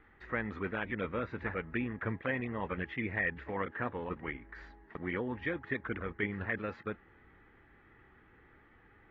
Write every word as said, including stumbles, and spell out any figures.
friends with at university had been complaining of an itchy head for a couple of weeks. We all joked it could have been headless, but